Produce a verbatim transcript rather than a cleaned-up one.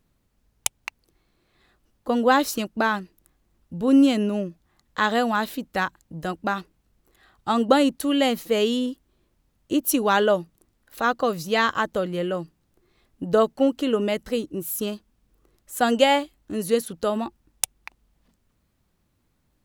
Kongo afin kpa bunienu are afita dankpa ongbon itule feyi itiwalo fakovia atolielo dokun kilometri nsien sange nzue sutomo.